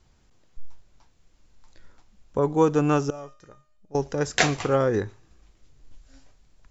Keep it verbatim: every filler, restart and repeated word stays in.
погода на завтра в алтайском крае